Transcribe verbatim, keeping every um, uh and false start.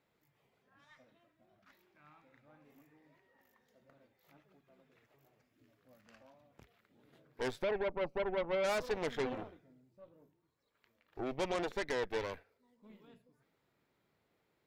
پسترګو پسترګو راځي مشهور وبمنه څه کوي تیرا